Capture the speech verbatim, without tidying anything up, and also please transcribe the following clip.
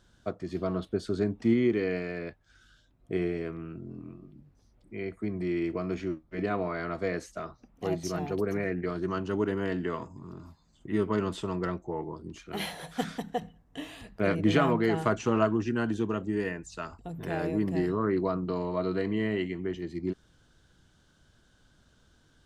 Infatti si fanno spesso sentire e, mh, e quindi quando ci vediamo è una festa, poi Eh si mangia pure certo. meglio, si mangia pure meglio. Eh, Io poi non sono un gran cuoco, sinceramente. Eh, Quindi ti diciamo che manca. faccio la cucina di sopravvivenza, Ok, eh, ok. quindi poi quando vado dai miei che invece si